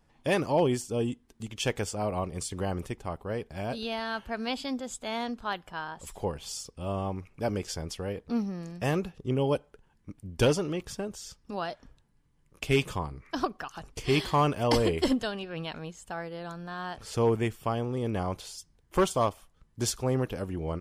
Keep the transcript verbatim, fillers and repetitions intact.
And always, uh, you, you can check us out on Instagram and TikTok, right? At yeah, Permission to Stand Podcast. Of course. Um, that makes sense, right? Mm-hmm. And you know what doesn't make sense? What? KCON. Oh, God. KCON L A. Don't even get me started on that. So they finally announced, first off, disclaimer to everyone,